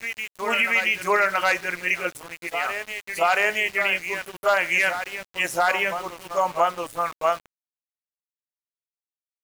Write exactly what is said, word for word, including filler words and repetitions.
कुछ भी नहीं छोड़न लगा। इधर मेरी गल सुनी कि सारे ने जड़ी करतूतां हैगियां ये सारियां करतूतां बंद हो सन बंद